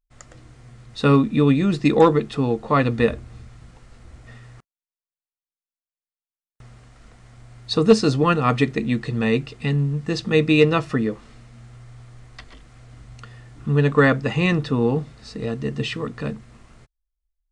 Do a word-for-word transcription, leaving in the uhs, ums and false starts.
So you'll use the orbit tool quite a bit. So this is one object that you can make, and this may be enough for you. I'm going to grab the hand tool. See, I did the shortcut.